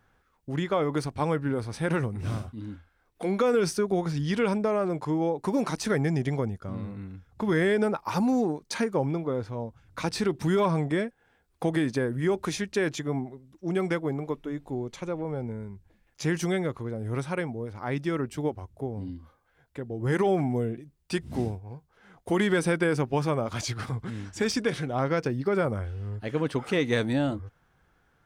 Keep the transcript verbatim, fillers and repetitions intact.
우리가 여기서 방을 빌려서 새를 놓나 음. 공간을 쓰고 거기서 일을 한다라는 그거 그건 가치가 있는 일인 거니까 음. 그 외에는 아무 차이가 없는 거여서 가치를 부여한 게 거기 이제 위워크 실제 지금 운영되고 있는 것도 있고 찾아보면은 제일 중요한 게 그거잖아요. 여러 사람이 모여서 아이디어를 주고받고 음. 뭐 외로움을 딛고 어? 고립의 세대에서 벗어나가지고 음. 새 시대를 나아가자 이거잖아요. 아, 그러니까 뭐 좋게 얘기하면